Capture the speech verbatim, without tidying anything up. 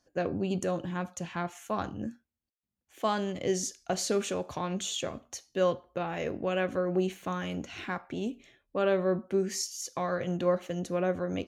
that we don't have to have fun. Fun is a social construct built by whatever we find happy, whatever boosts our endorphins, whatever makes